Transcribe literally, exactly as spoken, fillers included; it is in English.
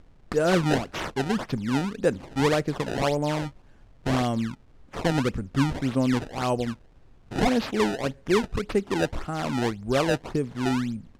does not, at least to me, it doesn't feel like it's a power long. Um, some of the producers on this album, honestly, at this particular time, were relatively